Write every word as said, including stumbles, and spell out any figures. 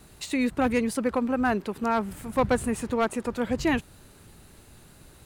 i sprawieniu sobie komplementów. No a w, w obecnej sytuacji to trochę ciężko.